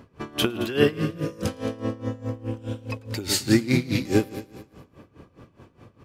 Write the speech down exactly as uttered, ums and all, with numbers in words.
today to see if